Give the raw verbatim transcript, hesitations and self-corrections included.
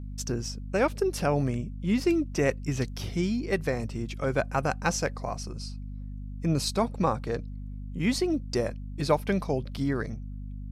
They often tell me using debt is a key advantage over other asset classes. In the stock market, using debt is often called gearing.